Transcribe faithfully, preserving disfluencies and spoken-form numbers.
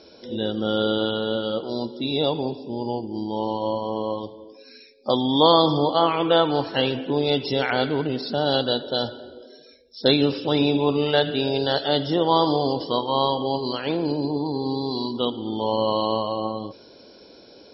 لما أوتي رسل الله الله أعلم حيث يجعل رسالته سيصيب الذين أجرموا صغار عند الله